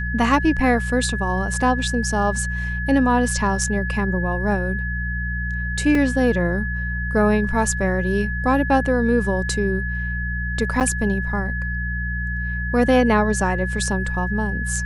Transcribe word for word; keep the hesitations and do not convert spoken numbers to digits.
The happy pair first of all established themselves in a modest house near Camberwell Road. Two years later, growing prosperity brought about the removal to De Crespigny Park, where they had now resided for some twelve months.